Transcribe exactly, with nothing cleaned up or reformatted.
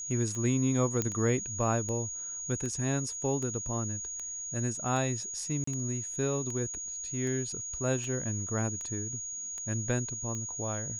He was leaning over the great Bible with his hands folded upon it, and his eyes seemingly filled with tears of pleasure and gratitude, and bent upon the choir.